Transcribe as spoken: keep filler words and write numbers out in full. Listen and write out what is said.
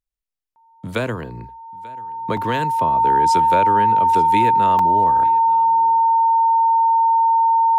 Veteran. My grandfather is a veteran of the Vietnam War.